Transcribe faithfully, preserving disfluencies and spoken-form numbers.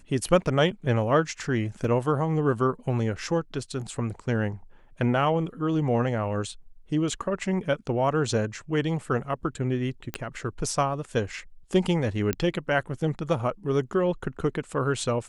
He had spent the night in a large tree that overhung the river only a short distance from the clearing, and now in the early morning hours he was crouching at the water's edge, waiting for an opportunity to capture Pisa the fish, thinking that he would take it back with him to the hut where the girl could cook it for herself